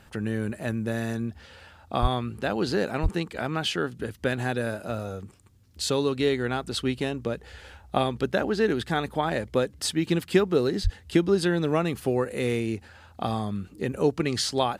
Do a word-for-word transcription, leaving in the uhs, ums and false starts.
afternoon. And then um, that was it. I don't think, I'm not sure if, if Ben had a, a solo gig or not this weekend, but um, but that was it. It was kind of quiet. But speaking of Killbillies, Killbillies are in the running for a um, an opening slot